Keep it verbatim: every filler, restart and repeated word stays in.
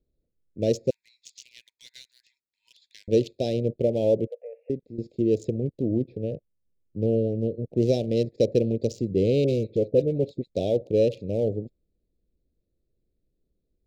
Mas também tinha do pagador de imposto, que ao invés de estar indo para uma obra que eu tenho certeza que iria ser muito útil, né? Num, num um cruzamento que está tendo muito acidente, ou até mesmo hospital, creche, não, vou